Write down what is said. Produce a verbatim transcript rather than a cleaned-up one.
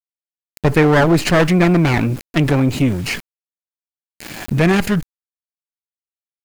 but they were always charging down the mountain and going huge. Then after